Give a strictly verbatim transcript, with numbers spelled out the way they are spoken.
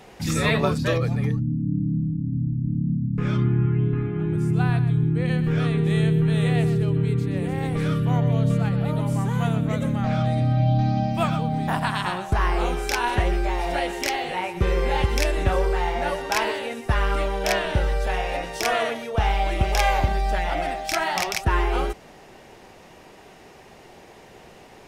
Yeah, let's do it, nigga. I'ma slide through bare face, bare face. Ass your bitch ass, nigga. Phone on sight, nigga, on my motherfucking mouth, nigga. Fuck with me. On sight, on sight, straight gas, straight gas, black hood, black hood, no mask, body in town, in the trash. Where you at? Where you at? In the trash. I'm in the trash. On sight.